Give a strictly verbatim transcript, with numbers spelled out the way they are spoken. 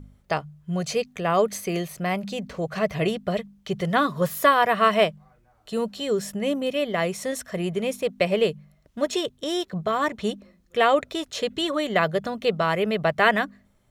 तब मुझे cloud salesman की धोखाधड़ी पर कितना गुस्सा आ रहा है, क्योंकि उसने मेरे लाइसेंस खरीदने से पहले मुझे एक बार भी क्लाउड की छिपी हुई लागतों के बारे में बताना